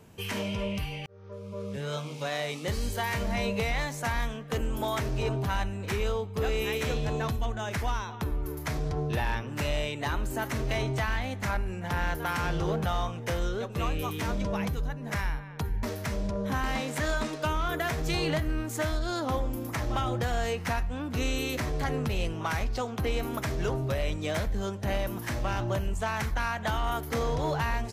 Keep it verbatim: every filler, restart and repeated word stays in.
Đường về Ninh Giang hay ghé sang Kinh Môn Kim Thành yêu quý. Thành Đông bao đời qua. Làng nghề Nam Sách cây trái Thanh Hà, ta lúa non tứ kỳ. Giọng nói ngọt ngào như vải từ Thanh Hà. Hải Dương có đất chi linh sử hùng, bao đời khắc ghi thanh miền mãi trong tim. Lúc về nhớ thương thêm và bình gian ta đó cứu an.